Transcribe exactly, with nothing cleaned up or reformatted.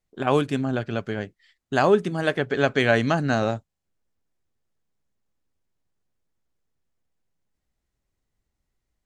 La última es la que la pegáis. La última es la que pe- la pegáis, más nada.